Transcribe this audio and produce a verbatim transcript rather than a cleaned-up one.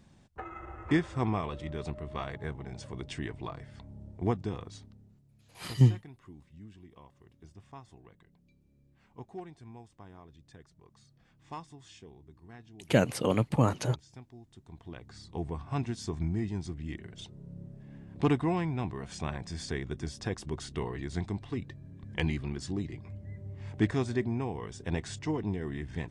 If homology doesn't provide evidence for the tree of life, what does? The second proof usually offered is the fossil record. According to most biology textbooks, fossils show the gradual Canzone poanta. Simple to complex over hundreds of millions of years. But a growing number of scientists say that this textbook story is incomplete and even misleading, because it ignores an extraordinary event